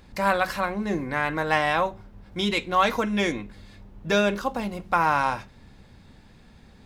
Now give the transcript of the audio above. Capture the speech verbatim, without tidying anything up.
การละครั้งหนึ่งนานมาแล้วมีเด็กน้อยคนหนึ่งเดินเข้าไปในป่า